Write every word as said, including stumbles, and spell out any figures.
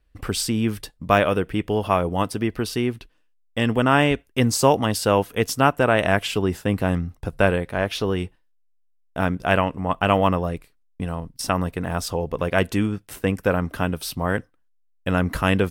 perceived by other people, how I want to be perceived. And when I insult myself, it's not that I actually think I'm pathetic. I actually, I'm, I don't want, I don't want to like, you know, sound like an asshole, but like I do think that I'm kind of smart and I'm kind of